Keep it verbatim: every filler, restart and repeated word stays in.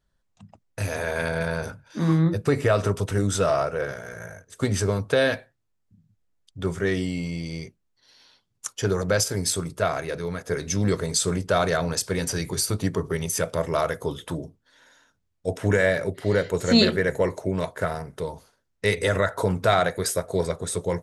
Eh, e Mm. poi che altro potrei usare? Quindi secondo te dovrei, cioè dovrebbe essere in solitaria, devo mettere Giulio che in solitaria ha un'esperienza di questo tipo e poi inizia a parlare col tu. Oppure, oppure potrebbe Sì, avere qualcuno accanto e, e raccontare questa cosa a questo qualcuno